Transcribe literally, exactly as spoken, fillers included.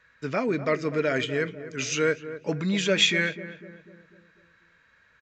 pokazywały bardzo wyraźnie, że obniża się